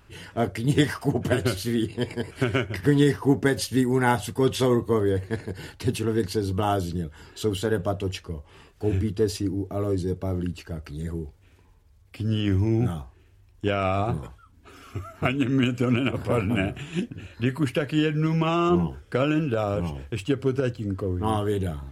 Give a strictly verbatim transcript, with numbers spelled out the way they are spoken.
a knihkupectví. Knihkupectví u nás v Kocourkově. Ten člověk se zbláznil. Sousede Patočko, koupíte si u Alojze Pavlíčka knihu. Knihu? No. Já? No. Ani mě to nenapadne. Když už taky jednu mám, no. Kalendář, no. Ještě po tatínkovi. No, věda.